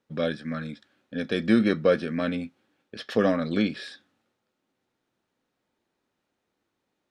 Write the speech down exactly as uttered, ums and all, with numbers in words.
budget money. And if they do get budget money, it's put on a lease.